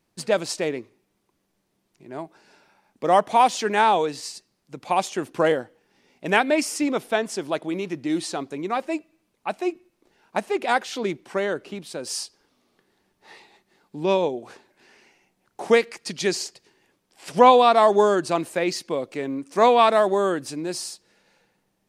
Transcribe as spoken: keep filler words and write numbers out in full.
It's devastating, you know. But our posture now is the posture of prayer. And that may seem offensive, like we need to do something. You know, I think, I think, I think actually prayer keeps us low, quick to just throw out our words on Facebook and throw out our words. And this,